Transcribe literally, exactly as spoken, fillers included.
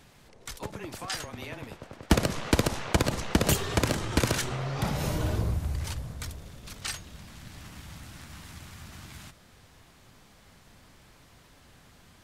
Opening fire on the enemy.